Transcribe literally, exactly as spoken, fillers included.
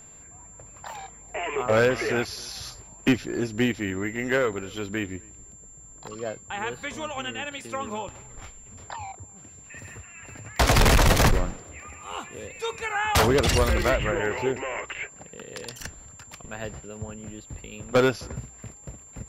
Uh, it's, it's, beef, it's beefy. We can go, but it's just beefy. We got I have visual on an enemy stronghold. Yeah. Oh, we got this one in the back right here too. Yeah. I'm gonna head to the one you just pinged. But it's